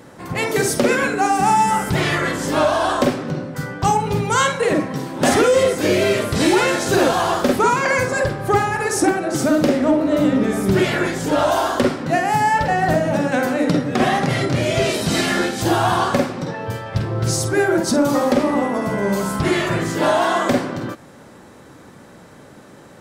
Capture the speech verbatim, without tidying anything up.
in your spirit, Lord. Spiritual. On Monday, Tuesday, Wednesday, Thursday, Friday, Saturday, Sunday, on in. Spiritual. Yeah. Let me be spiritual. Spiritual.